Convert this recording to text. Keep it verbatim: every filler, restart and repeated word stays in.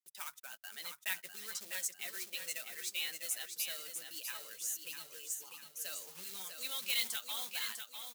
talked about them. And in fact, if we were to list everything they don't understand, this episode would be hours, maybe days long. So we won't we won't get into all that.